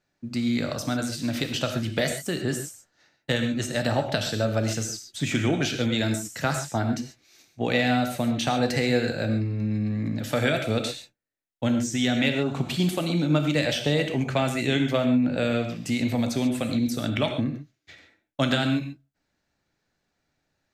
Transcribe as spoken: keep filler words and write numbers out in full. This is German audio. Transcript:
die aus meiner Sicht in der vierten Staffel die beste ist, ähm, ist er der Hauptdarsteller, weil ich das psychologisch irgendwie ganz krass fand, wo er von Charlotte Hale ähm, verhört wird und sie ja mehrere Kopien von ihm immer wieder erstellt, um quasi irgendwann äh, die Informationen von ihm zu entlocken. Und dann